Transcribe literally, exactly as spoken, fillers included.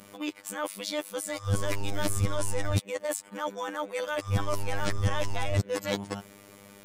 We selfish if we say was a you know, see no, see no, get this. No one will get a camel, get out, get out, get it.